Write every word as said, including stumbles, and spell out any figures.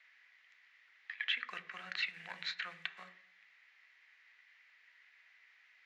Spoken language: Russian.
включи корпорацию монстров два.